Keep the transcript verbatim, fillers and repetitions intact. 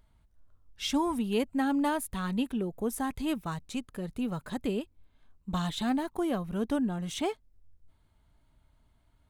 શું વિયેતનામના સ્થાનિક લોકો સાથે વાતચીત કરતી વખતે ભાષાના કોઈ અવરોધો નડશે?